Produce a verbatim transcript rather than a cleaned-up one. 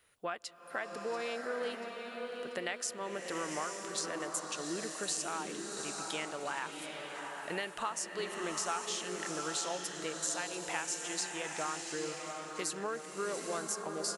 "What?" cried the boy angrily. But the next moment the remark presented such a ludicrous side that he began to laugh. And then, possibly from exhaustion and the result of the exciting passages he had gone through, his mirth grew at once almost